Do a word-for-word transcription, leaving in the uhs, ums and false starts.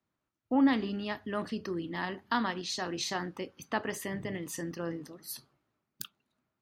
Una línea longitudinal amarilla brillante está presente en el centro del dorso.